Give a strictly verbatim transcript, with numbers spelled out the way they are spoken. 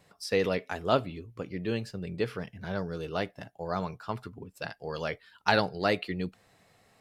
say like, I love you, but you're doing something different and I don't really like that, or I'm uncomfortable with that, or like, I don't like your new